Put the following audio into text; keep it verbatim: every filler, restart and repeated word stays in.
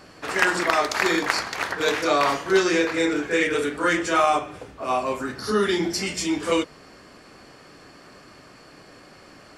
Cares about kids, that uh, really at the end of the day does a great job uh, of recruiting, teaching, coaching.